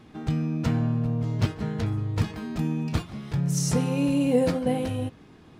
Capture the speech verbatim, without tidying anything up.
ceiling